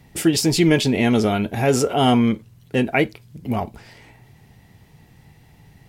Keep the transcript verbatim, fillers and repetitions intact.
For since you mentioned Amazon, has um and I well